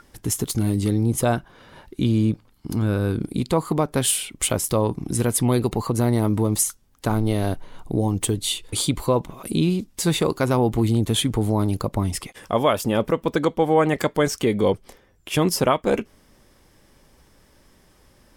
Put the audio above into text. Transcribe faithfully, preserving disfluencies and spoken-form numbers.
artystyczne dzielnice i, i to chyba też przez to, z racji mojego pochodzenia byłem w stanie łączyć hip-hop i co się okazało później też i powołanie kapłańskie. A właśnie, a propos tego powołania kapłańskiego, ksiądz raper?